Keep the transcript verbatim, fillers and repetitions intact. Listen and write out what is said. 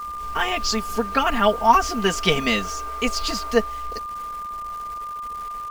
I actually forgot how awesome this game is. It's just... Uh,